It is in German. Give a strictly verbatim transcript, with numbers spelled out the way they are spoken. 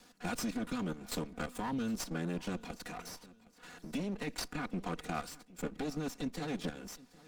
Herzlich willkommen zum Performance Manager Podcast, dem Expertenpodcast für Business Intelligence